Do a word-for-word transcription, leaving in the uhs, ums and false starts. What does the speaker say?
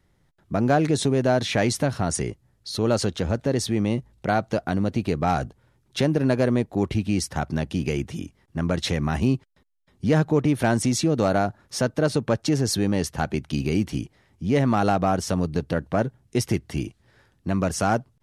बंगाल के सूबेदार शाइस्ता खां से सोलह सौ चौहत्तर ईस्वी में प्राप्त अनुमति के बाद चंद्रनगर में कोठी की स्थापना की गई थी। नंबर छह माही। यह कोठी फ्रांसीसियों द्वारा सत्रह सौ पच्चीस ईस्वी में स्थापित की गई थी। यह मालाबार समुद्र तट पर स्थित थी। नंबर सात